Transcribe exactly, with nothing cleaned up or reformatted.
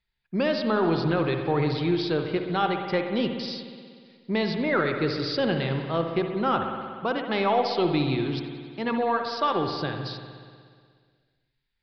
Mesmer was noted for his use of hypnotic techniques. Mesmeric is a synonym of hypnotic, but it may also be used in a more subtle sense